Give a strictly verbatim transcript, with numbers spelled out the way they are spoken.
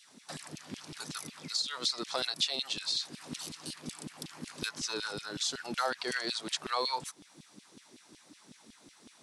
that the, the surface of the planet changes, that uh, there are certain dark areas which grow,